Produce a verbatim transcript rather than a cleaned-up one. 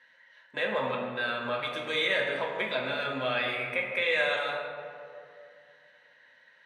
Nếu mà mình, ờ, mời B2B á, tui hông biết là nên mời các cái, ơ